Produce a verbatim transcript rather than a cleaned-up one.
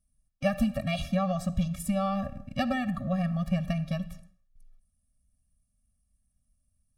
jag tänkte nej, jag var så pigg så jag, jag började gå hemåt helt enkelt.